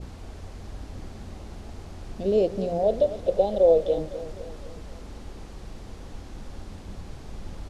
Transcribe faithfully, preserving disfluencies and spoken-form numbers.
Летний отдых в Таганроге.